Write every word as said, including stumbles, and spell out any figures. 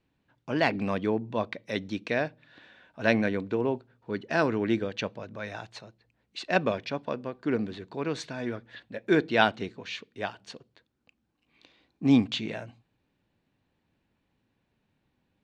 A legnagyobbak egyike, a legnagyobb dolog, hogy Euróliga csapatban játszhat. És ebben a csapatban különböző korosztályúak, de öt játékos játszott. Nincs ilyen.